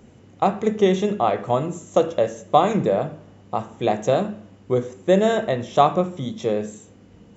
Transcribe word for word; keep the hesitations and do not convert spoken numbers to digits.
Application icons such as Binder are flatter with thinner and sharper features.